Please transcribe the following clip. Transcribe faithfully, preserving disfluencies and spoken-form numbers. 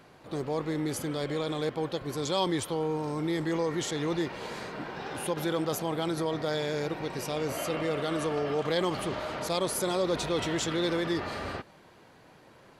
U borbi mislim da je bila jedna lepa utakmica. Žao mi što nije bilo više ljudi, s obzirom da smo organizovali, da je Rukometni savez Srbije organizovao u Obrenovcu. Stvarno sam se nadao da će doći više ljudi da vidi